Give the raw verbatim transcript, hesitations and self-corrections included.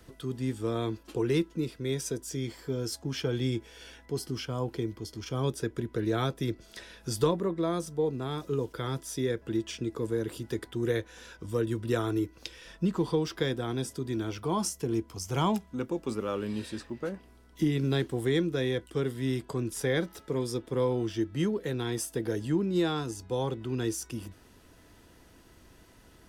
tudi v poletnih mesecih skušali poslušalke in poslušalce pripeljati z dobro glasbo na lokacije Plečnikove arhitekture v Ljubljani. Niko Hovška je danes tudi naš gost. Lep pozdrav. Lepo pozdravljeni vsi skupaj. In naj povem, da je prvi koncert pravzaprav že bil enajstega junija, zbor Dunajskih